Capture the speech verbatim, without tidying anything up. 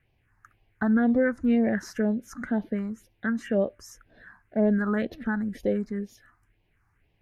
A number of new restaurants, cafes and shops are in the late planning stages.